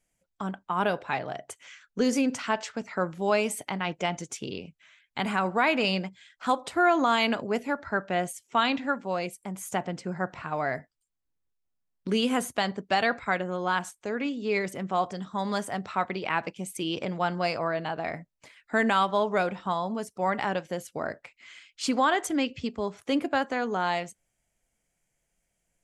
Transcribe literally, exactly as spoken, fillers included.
on autopilot, losing touch with her voice and identity, and how writing helped her align with her purpose, find her voice, and step into her power. Lee has spent the better part of the last thirty years involved in homeless and poverty advocacy in one way or another. Her novel, Road Home, was born out of this work. She wanted to make people think about their lives